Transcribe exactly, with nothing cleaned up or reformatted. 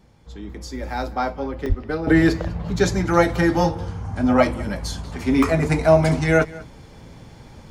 So you can see it has bipolar capabilities. You just need the right cable and the right units. If you need anything Elman here,